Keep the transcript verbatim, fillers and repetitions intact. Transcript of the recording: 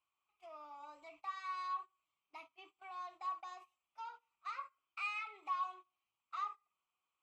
told the town that people on the bus go up and down, up